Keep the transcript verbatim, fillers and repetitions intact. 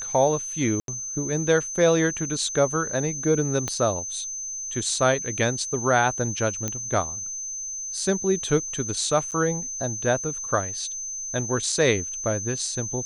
recall a few who, in their failure to discover any good in themselves, to cite against the wrath and judgment of God, simply took to the suffering and death of Christ and were saved by this simple